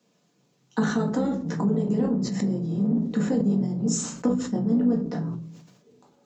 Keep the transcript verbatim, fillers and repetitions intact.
Axaṭer tguni grawt tefragin, tufa-d iman-is teṭṭef tama n wadda.